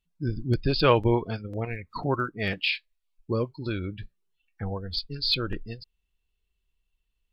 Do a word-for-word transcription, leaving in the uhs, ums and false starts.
with this elbow and the one and a quarter inch well glued, and we're going to insert it in.